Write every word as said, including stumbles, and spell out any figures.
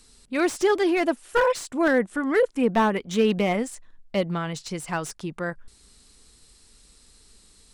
You're still to hear the first word from Ruthie about it, Jabez, admonished his housekeeper.